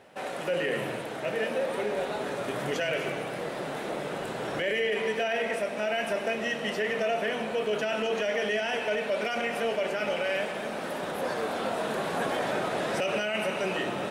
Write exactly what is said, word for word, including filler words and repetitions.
मुशायरा मेरी इल्तिजा है कि सत्यनारायण सत्तन जी पीछे की तरफ है, उनको दो चार लोग जाके ले आए। करीब पंद्रह मिनट से वो परेशान हो रहे हैं। सत्यनारायण सत्तन जी।